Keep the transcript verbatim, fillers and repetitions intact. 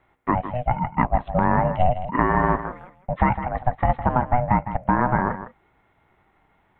It was my first time I went back to Baba.